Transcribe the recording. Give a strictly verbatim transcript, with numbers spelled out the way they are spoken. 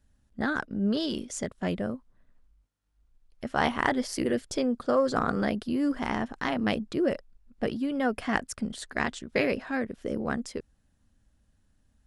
Not me, said Fido. If I had a suit of tin clothes on like you have, I might do it, but you know cats can scratch very hard if they want to.